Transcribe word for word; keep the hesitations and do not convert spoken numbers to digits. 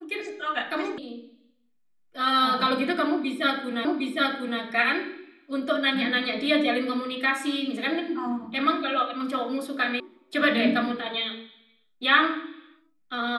Mungkin tau nggak kamu uh, kalau gitu kamu bisa gunakan bisa gunakan untuk nanya-nanya dia, jalin komunikasi. Misalkan kan oh. emang kalau emang cowokmu suka nih, coba deh kamu tanya yang uh,